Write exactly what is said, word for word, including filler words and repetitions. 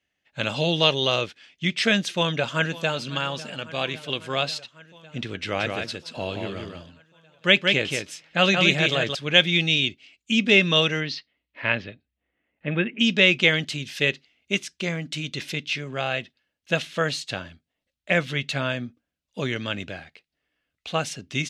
and a whole lot of love, you transformed a hundred thousand miles and a body full of rust into a drive that's all your own. Brake kits, L E D headlights, whatever you need, eBay Motors has it. And with eBay Guaranteed Fit, it's guaranteed to fit your ride the first time, every time, or your money back. Plus a decent